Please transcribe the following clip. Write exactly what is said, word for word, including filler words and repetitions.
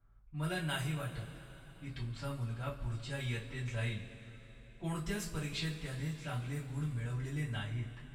मला नाही वाटत की तुमचा मुलगा पुढच्या इयत्तेत जाईल. कोणत्याच परीक्षेत त्याने चांगले गुण मिळवलेले नाहीत.